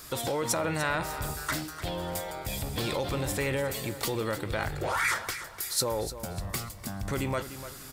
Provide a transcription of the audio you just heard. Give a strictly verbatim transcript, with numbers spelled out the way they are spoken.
The forward side in half, when you open the fader, you pull the record back. So, pretty much